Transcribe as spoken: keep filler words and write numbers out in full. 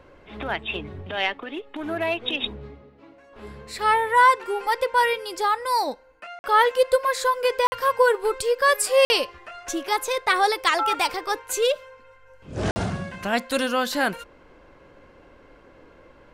আছেন, দয়া করে পুনরায় চেষ্টা। সারা রাত ঘুমাতে পারিনি জানো, কালকে তোমার সঙ্গে দেখা করব, ঠিক আছে? ঠিক আছে, তাহলে কালকে দেখা করছি। তাই তোরে রোশন।